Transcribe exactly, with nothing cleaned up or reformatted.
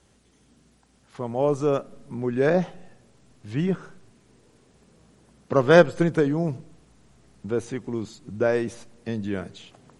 Famosa mulher, vir. Provérbios trinta e um, versículos dez em diante.